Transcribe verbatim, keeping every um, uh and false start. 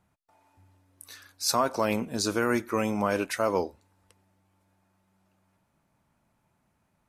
Cycling is a very green way to travel.